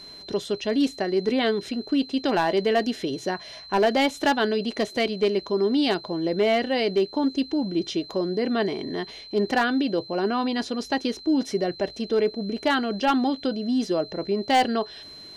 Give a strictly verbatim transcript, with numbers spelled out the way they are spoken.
socialista Le Drian, fin qui titolare della difesa. Alla destra vanno i dicasteri dell'economia con Le Maire e dei conti pubblici con Darmanin. Entrambi, dopo la nomina, sono stati espulsi dal Partito Repubblicano, già molto diviso al proprio interno,